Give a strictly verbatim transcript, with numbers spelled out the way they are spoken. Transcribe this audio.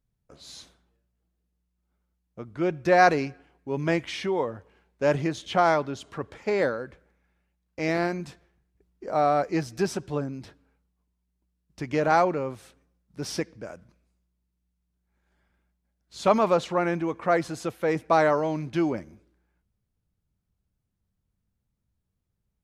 A good daddy will make sure that his child is prepared and uh, is disciplined to get out of the sickbed. Some of us run into a crisis of faith by our own doing.